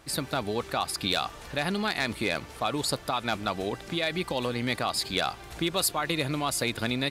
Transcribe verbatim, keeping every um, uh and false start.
इसमें अपना vote cast किया। रहनुमा M Q M Farooq Sattar ने अपना vote P I B colony में कास्ट किया। पीपल्स पार्टी रहनुमा सईद गनी ने